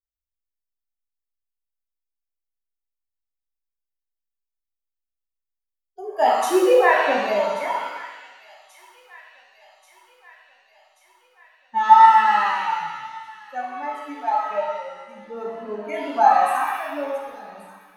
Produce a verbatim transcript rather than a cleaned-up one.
तुम कच्छी की बात कर रहे हो क्या? हाँ, चम्मच की बात कर रहे हो। धो के दोबारा साफ कर लो उसको।